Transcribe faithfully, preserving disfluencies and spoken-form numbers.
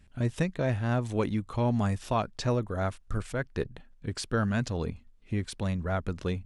I think I have what you call my thought telegraph perfected, experimentally, he explained rapidly.